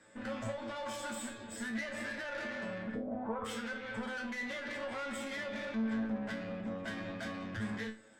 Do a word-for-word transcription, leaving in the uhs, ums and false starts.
Көпшілік көрерменнен соған сүйіп